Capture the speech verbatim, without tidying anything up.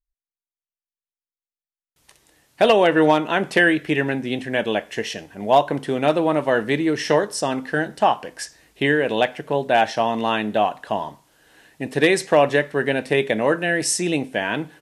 Hello everyone, I'm Terry Peterman, the Internet Electrician, and welcome to another one of our video shorts on current topics here at electrical dash online dot com. In today's project, we're going to take an ordinary ceiling fan